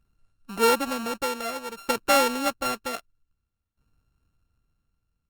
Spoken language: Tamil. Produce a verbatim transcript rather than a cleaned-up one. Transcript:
கோதுமை மூட்டையில ஒரு செத்த எலிய பார்த்தேன்.